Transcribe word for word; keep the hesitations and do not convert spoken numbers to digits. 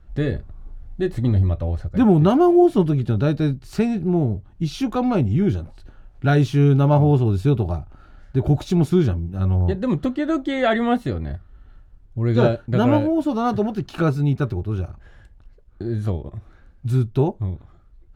でで次の日また大阪行って。でも生放送の時ってのは大体もういっしゅうかんまえに言うじゃん。来週生放送ですよとかで告知もするじゃん。あのいやでも時々ありますよね。俺が生放送だなと思って聞かずにいたってことじゃん。そうずっと、うん